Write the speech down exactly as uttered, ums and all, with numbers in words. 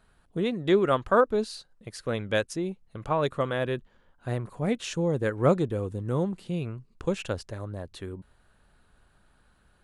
"We didn't do it on purpose," exclaimed Betsy, and Polychrome added, "I am quite sure that Ruggedo, the Gnome King, pushed us down that tube."